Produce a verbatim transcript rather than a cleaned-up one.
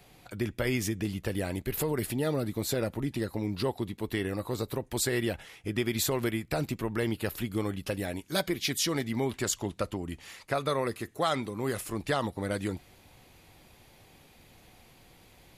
del paese e degli italiani. Per favore, finiamola di considerare la politica come un gioco di potere, è una cosa troppo seria e deve risolvere tanti problemi che affliggono gli italiani. La percezione di molti ascoltatori, Caldarolo, è che quando noi affrontiamo come Radio